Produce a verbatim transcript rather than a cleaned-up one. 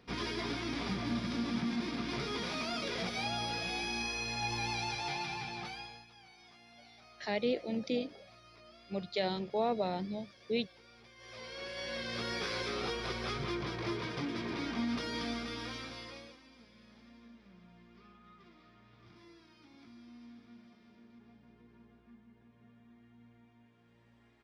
hari undi muryango w abantu wigeze